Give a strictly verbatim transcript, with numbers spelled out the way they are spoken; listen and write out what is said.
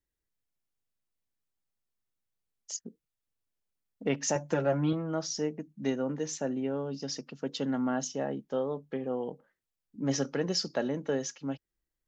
Exacto, a mí no sé de dónde salió, yo sé que fue hecho en la Masia y todo, pero me sorprende su talento, es que